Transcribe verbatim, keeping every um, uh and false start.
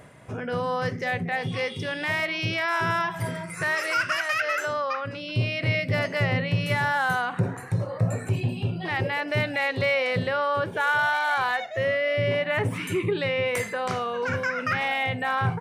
रो चटक चुनरिया सरगलो नीर गगरिया ननद न ले लो साथ रसीले दो नैना।